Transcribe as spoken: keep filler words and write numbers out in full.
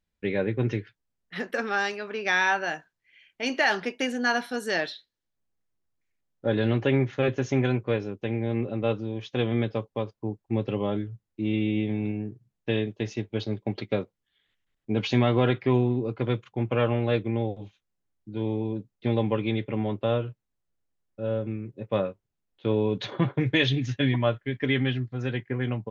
Obrigado e contigo. Também, obrigada. Então, o que é que tens andado a fazer? Olha, não tenho feito assim grande coisa. Tenho an- andado extremamente ocupado com, com o meu trabalho e hum, tem, tem sido bastante complicado. Ainda por cima, agora que eu acabei por comprar um Lego novo do, de um Lamborghini para montar, hum, epá, estou mesmo desanimado, porque eu queria mesmo fazer aquilo e não